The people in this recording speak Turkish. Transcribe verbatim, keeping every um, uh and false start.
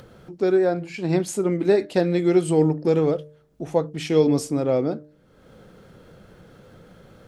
Yani düşün, hamsterın bile kendine göre zorlukları var. Ufak bir şey olmasına rağmen.